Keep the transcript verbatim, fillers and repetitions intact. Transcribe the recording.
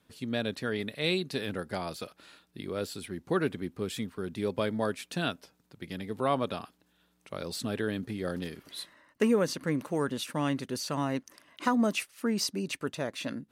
humanitarian aid to enter Gaza. The U S is reported to be pushing for a deal by March tenth, the beginning of Ramadan. Giles Snyder, N P R News. The U S Supreme Court is trying to decide how much free speech protection